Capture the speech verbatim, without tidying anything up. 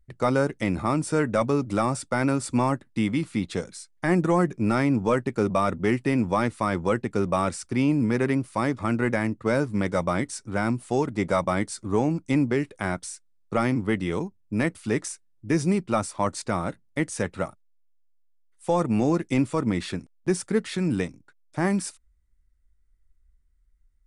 Color Enhancer Double Glass Panel Smart T V Features. Android nine Vertical Bar Built-in Wi-Fi Vertical Bar Screen Mirroring five hundred twelve megabytes RAM four gigabytes ROM Inbuilt Apps Prime Video, Netflix, Disney Plus Hotstar, et cetera. For more information, description link. Thanks.